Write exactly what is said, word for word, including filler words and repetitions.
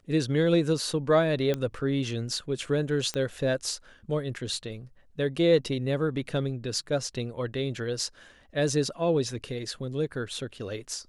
It is merely the sobriety of the Parisians which renders their fêtes more interesting, their gaiety never becoming disgusting or dangerous, as is always the case when liquor circulates.